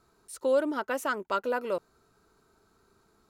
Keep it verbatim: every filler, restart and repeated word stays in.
Score म्हाका सांगपाक लागलो.